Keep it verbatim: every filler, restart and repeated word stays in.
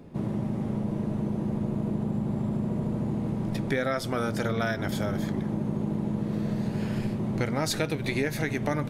Τι περάσματα τρελά είναι αυτά, ρε φίλε. Περνάς κάτω από τη γέφυρα και πάνω από